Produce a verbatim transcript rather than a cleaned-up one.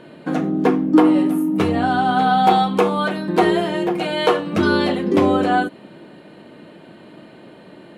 Este amor me quema el corazón.